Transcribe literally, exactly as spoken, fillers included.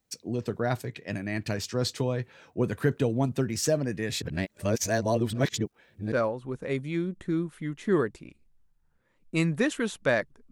lithographic and an anti-stress toy, or the Crypto one thirty-seven edition cells with a view to futurity. In this respect,